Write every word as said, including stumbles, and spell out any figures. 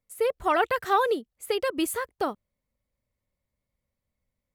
ସେ ଫଳଟା ଖାଅନି । ସେଇଟା ବିଷାକ୍ତ ।